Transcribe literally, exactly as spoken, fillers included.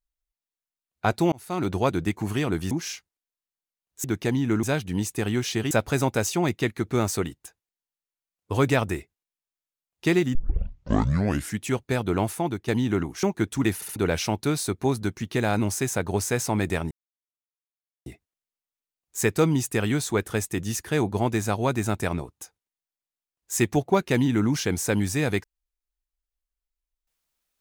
A-t-on enfin le droit de découvrir le visage de Camille Lelouch, l'usage du mystérieux chéri? Sa présentation est quelque peu insolite. Regardez. Quelle est l'idée et futur père de l'enfant de Camille Lelouch que tous les fans de la chanteuse se posent depuis qu'elle a annoncé sa grossesse en mai dernier. Cet homme mystérieux souhaite rester discret au grand désarroi des internautes. C'est pourquoi Camille Lelouch aime s'amuser avec